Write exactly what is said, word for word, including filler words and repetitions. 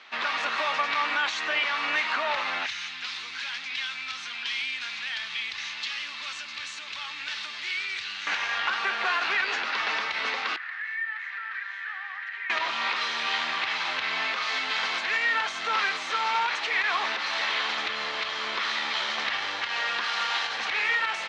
Там заховано наш таємний код. Там кохання на землі, на небі. Я його записував не тобі. А тепер він твій на сто відсотків.